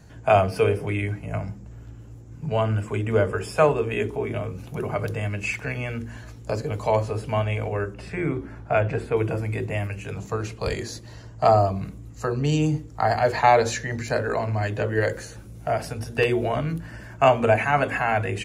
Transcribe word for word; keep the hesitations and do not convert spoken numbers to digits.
Um, so if we, you know, one, if we do ever sell the vehicle, you know, we don't have a damaged screen, that's going to cost us money. Or two, uh, just so it doesn't get damaged in the first place. Um, for me, I, I've had a screen protector on my W R X uh, since day one, um, but I haven't had a